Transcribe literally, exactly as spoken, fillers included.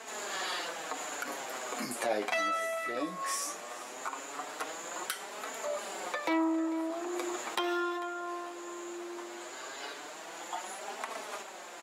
tighten things.